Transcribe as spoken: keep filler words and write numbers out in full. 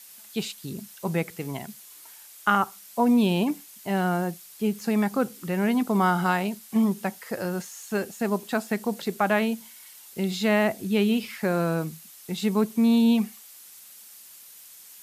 těžký, objektivně. A oni, ti, co jim jako denodenně pomáhají, tak se občas jako připadají, že jejich životní